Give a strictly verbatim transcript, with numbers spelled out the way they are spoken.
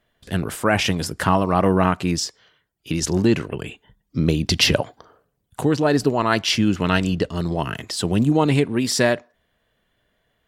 and refreshing as the Colorado Rockies, it is literally made to chill. Coors Light is the one I choose when I need to unwind. So when you want to hit reset,